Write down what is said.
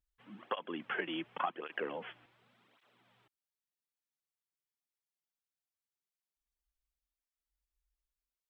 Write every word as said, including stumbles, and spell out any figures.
bubbly, pretty, popular girls.